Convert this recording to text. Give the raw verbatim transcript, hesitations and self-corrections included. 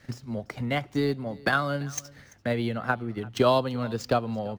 more connected, more balanced. Maybe you're not happy with your job and you want to discover more